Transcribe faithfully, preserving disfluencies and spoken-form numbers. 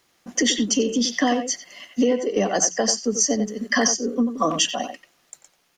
praktischen Tätigkeit lehrte er als Gastdozent in Kassel und Braunschweig.